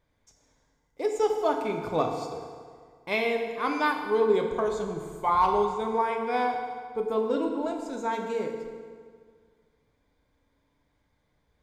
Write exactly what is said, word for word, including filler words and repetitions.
It's a fucking cluster. And I'm not really a person who follows them like that, but the little glimpses I get,